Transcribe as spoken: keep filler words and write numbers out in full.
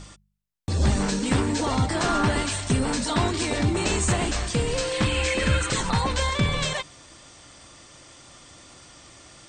When you walk away, you don't hear me say please, oh baby.